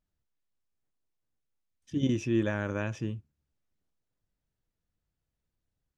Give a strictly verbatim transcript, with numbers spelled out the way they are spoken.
Sí, sí, la verdad, sí.